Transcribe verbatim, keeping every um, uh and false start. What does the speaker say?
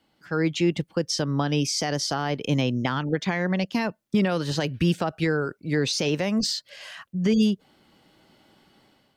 encourage you to put some money set aside in a non-retirement account, you know, just like beef up your, your savings. The